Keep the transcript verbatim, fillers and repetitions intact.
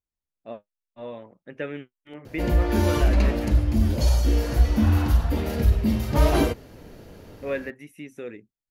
اه اه، انت من محبين مارفل ولا افنجرز ولا دي سي؟ سوري.